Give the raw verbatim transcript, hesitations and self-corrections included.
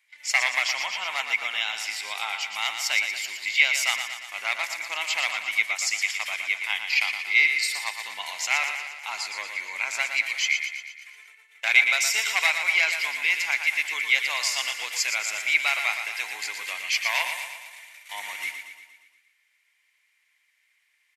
سلام بر شما شنوندگان عزیز و ارجمند، سعید سورتیجی هستم و دعوت میکنم شنونده بسته خبری پنج شنبه بیست و هفتم آذر از رادیو رضوی باشید. در این بسته خبرهایی از جمله تاکید تولیت آستان قدس رضوی بر وحدت حوزه و دانشگاه، آمادگی